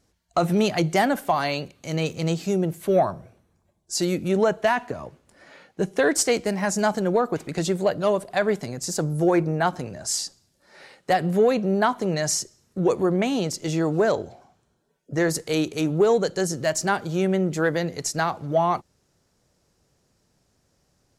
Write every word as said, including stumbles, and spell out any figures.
of me identifying in a, in a human form. So you, you let that go. The third state then has nothing to work with because you've let go of everything. It's just a void nothingness. That void nothingness, what remains is your will. There's a, a will that does, that's not human driven, it's not want.